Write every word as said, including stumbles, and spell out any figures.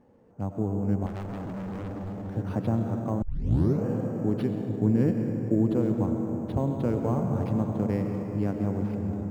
라고 오늘 막 그 가장 가까운 오늘 오 절과 처음 절과 마지막 절에 이야기하고 있습니다.